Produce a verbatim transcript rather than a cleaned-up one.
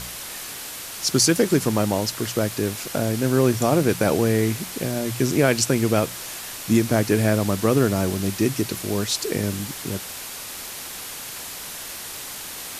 specifically from my mom's perspective, I never really thought of it that way, because uh, you know I just think about the impact it had on my brother and I when they did get divorced, and you know,